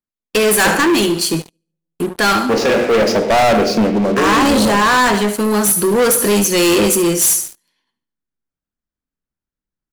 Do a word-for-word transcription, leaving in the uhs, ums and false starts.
Exatamente. Então... Você já foi assaltada, assim, alguma vez? Ai, já, já fui umas duas, três vezes.